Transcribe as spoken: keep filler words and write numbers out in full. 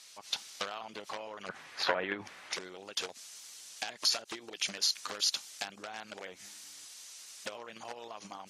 around the corner, saw you, threw a little axe at you which missed, cursed, and ran away. You're in hole of mount.